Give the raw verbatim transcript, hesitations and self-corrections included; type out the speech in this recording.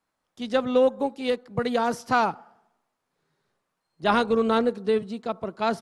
कि जब लोगों की एक बड़ी आस्था जहां गुरु नानक देव जी का प्रकाश